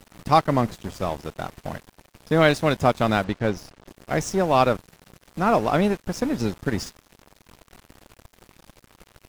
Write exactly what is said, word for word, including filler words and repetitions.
talk amongst yourselves at that point. So anyway, I just want to touch on that because I see a lot of, not a lot, I mean, the percentage is pretty